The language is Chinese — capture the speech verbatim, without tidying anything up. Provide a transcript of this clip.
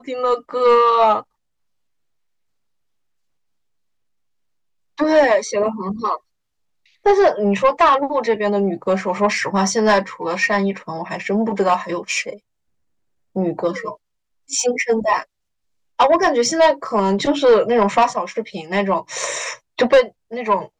听的歌。对，写的很好。但是你说大陆这边的女歌手，说实话，现在除了单依纯，我还真不知道还有谁女歌手新生代啊。我感觉现在可能就是那种刷小视频那种，就被那种